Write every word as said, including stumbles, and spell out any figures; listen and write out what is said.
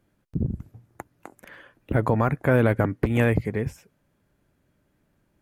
La comarca de la Campiña de Jerez.